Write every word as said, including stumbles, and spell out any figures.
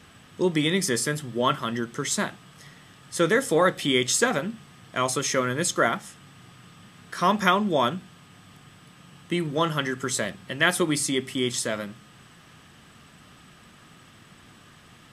will be in existence one hundred percent. So therefore, at pH seven, also shown in this graph, compound one be one hundred percent, and that's what we see at pH seven.